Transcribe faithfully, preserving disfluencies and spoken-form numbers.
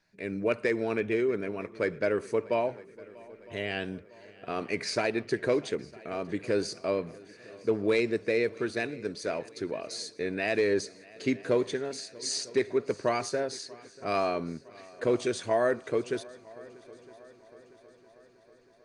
and what they want to do, and they want to play better football, and um, excited to coach them uh, because of the way that they have presented themselves to us. And that is, keep coaching us, stick with the process, um, coach us hard, coach us